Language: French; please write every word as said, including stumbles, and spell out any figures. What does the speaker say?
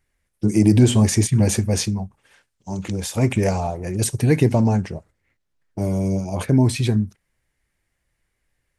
Et les deux sont accessibles assez facilement. Donc, euh, c'est vrai qu'il y a, il y a il y a ce côté-là qui est pas mal, tu vois. Euh, après, moi aussi, j'aime